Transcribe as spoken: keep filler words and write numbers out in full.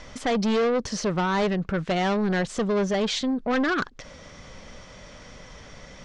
this ideal to survive and prevail in our civilization or not?